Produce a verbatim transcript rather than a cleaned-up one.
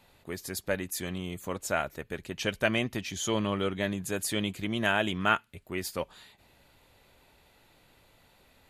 queste sparizioni forzate? Perché certamente ci sono le organizzazioni criminali, ma, e questo